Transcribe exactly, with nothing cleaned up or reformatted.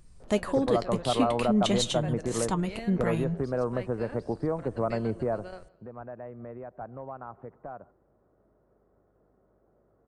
They called it acute congestion of the stomach and brain. Los diez primeros meses de ejecución, que se van a iniciar de manera inmediata, no van a afectar